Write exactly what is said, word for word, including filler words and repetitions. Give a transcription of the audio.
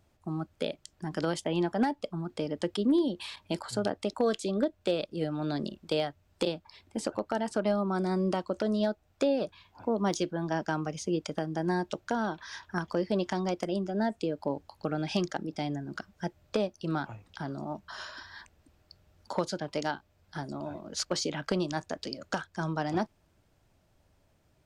思って、なんかどうしたらいいのかなって思っている時に、え子育てコーチングっていうものに出会って、でそこからそれを学んだことによって、こうまあ、自分が頑張りすぎてたんだなとか、あこういうふうに考えたらいいんだなっていう、こう心の変化みたいなのがあって、今、はい、あの子育てがあの、はい、少し楽になったというか、頑張らなく